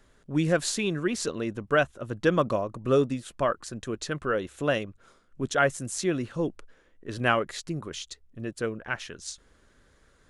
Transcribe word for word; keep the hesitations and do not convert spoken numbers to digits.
We have seen recently the breath of a demagogue blow these sparks into a temporary flame, which I sincerely hope is now extinguished in its own ashes.